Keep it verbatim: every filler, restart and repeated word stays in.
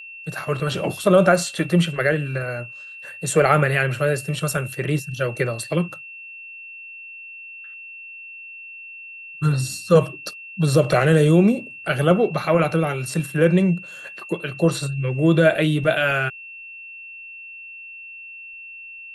بتحاول تمشي، خصوصا لو انت عايز تمشي في مجال ال- سوق العمل، يعني مش عايز تمشي مثلا في الريسيرش او كده، اصلا لك. بالظبط بالظبط، يعني انا يومي اغلبه بحاول اعتمد على السيلف ليرنينج، الكورسز الموجوده اي بقى.